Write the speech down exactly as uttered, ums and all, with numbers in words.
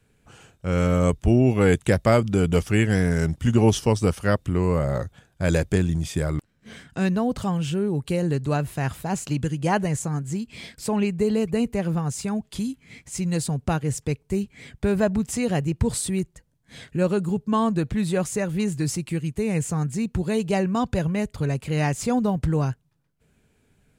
euh, pour être capable de, d'offrir une plus grosse force de frappe là, à, à l'appel initial. Un autre enjeu auquel doivent faire face les brigades incendie sont les délais d'intervention qui, s'ils ne sont pas respectés, peuvent aboutir à des poursuites. Le regroupement de plusieurs services de sécurité incendie pourrait également permettre la création d'emplois.